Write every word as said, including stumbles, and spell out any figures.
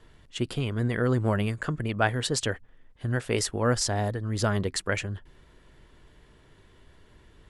She came in the early morning accompanied by her sister, and her face wore a sad and resigned expression.